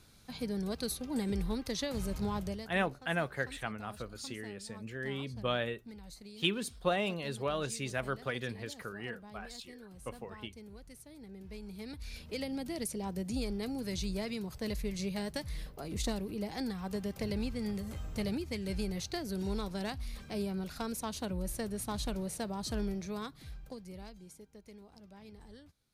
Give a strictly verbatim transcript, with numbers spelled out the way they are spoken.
واحد وتسعين منهم تجاوزت معدلات. I know I know Kirk's coming off of a serious injury, but he was playing as well as he's ever played in his career last year before he. من بينهم إلى المدارس الإعدادية النموذجية بمختلف الجهات، ويشار إلى أن عدد التلاميذ التلاميذ الذين اجتازوا المناظرة أيام الخامس عشر والسادس عشر والسابع عشر من جوع قدر بستة وأربعين ألف.